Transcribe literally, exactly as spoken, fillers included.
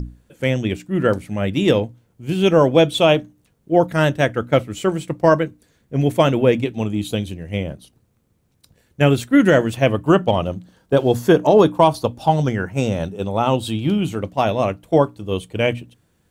a family of screwdrivers from Ideal, visit our website or contact our customer service department, and we'll find a way to get one of these things in your hands. Now, the screwdrivers have a grip on them that will fit all the way across the palm of your hand and allows the user to apply a lot of torque to those connections.